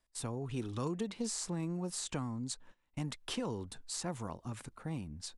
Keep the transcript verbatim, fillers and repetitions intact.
So he loaded his sling with stones and killed several of the cranes.